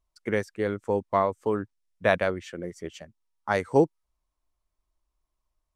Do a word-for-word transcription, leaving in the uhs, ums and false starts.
Grayscale for powerful data visualization. I hope